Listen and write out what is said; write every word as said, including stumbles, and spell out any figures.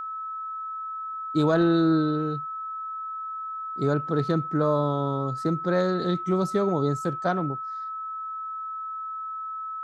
Igual, igual, por ejemplo, siempre el, el club ha sido como bien cercano, po.